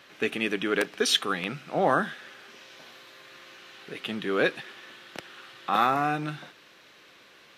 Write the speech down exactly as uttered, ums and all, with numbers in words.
they can either do it at this screen, or they can do it on